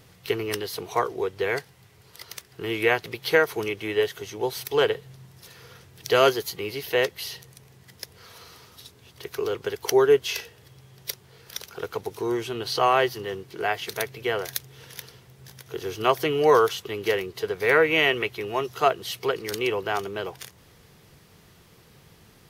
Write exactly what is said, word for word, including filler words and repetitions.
getting into some heartwood there. And you have to be careful when you do this because you will split it. If it does, it's an easy fix. Just take a little bit of cordage, cut a couple grooves on the sides, and then lash it back together. Because there's nothing worse than getting to the very end, making one cut and splitting your needle down the middle.